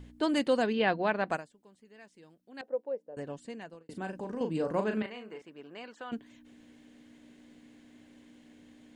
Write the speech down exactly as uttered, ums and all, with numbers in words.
donde todavía aguarda para su consideración una propuesta de los senadores Marco Rubio, Robert Menéndez y Bill Nelson